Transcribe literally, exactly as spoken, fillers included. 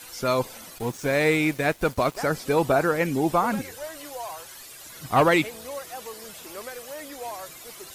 So we'll say that the Bucks are still better and move on here. Alrighty.